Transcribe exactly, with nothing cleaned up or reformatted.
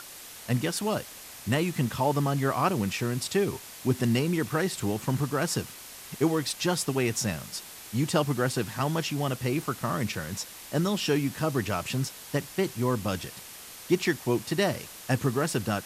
And guess what? Now you can call them on your auto insurance too with the Name Your Price tool from Progressive. It works just the way it sounds. You tell Progressive how much you want to pay for car insurance, and they'll show you coverage options that fit your budget. Get your quote today at progressive dot